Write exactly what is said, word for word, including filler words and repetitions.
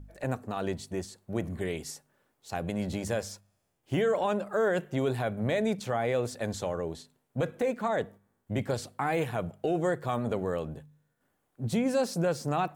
and acknowledge this with grace. Sabi ni Jesus, "Here on earth you will have many trials and sorrows, but take heart, because I have overcome the world." Jesus does not